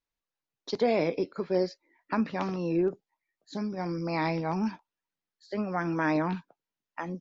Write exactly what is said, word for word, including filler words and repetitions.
Today it covers Hampyeong-eub, Sunbyeon-myeong, Singwang-myeong and